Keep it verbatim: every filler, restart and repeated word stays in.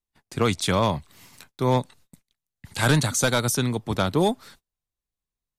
들어있죠. 또 다른 작사가가 쓰는 것보다도